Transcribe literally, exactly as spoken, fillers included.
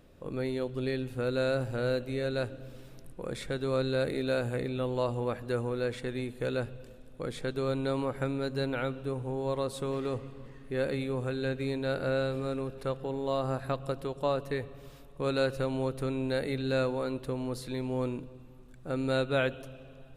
ومن يضلل فلا هادي له، وأشهد أن لا إله إلا الله وحده لا شريك له، وأشهد أن محمدًا عبده ورسوله. يا أيها الذين آمنوا اتقوا الله حق تقاته ولا تموتن إلا وأنتم مسلمون. أما بعد،